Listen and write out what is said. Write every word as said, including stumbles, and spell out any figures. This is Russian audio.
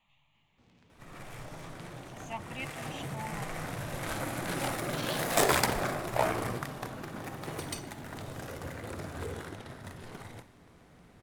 Закрытую школу.